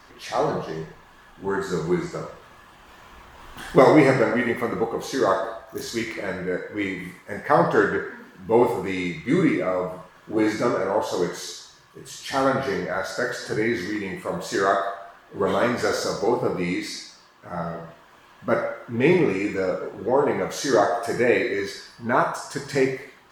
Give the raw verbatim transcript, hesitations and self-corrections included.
challenging words of wisdom. Well, we have been reading from the book of Sirach this week, and uh, we've encountered both the beauty of wisdom and also its, its challenging aspects. Today's reading from Sirach reminds us of both of these, uh, but mainly the warning of Sirach today is not to take